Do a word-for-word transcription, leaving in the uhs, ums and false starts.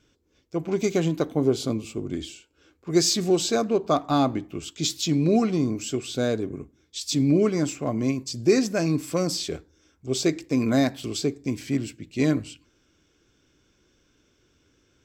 Então, por que que a gente está conversando sobre isso? Porque se você adotar hábitos que estimulem o seu cérebro, estimulem a sua mente desde a infância, você que tem netos, você que tem filhos pequenos,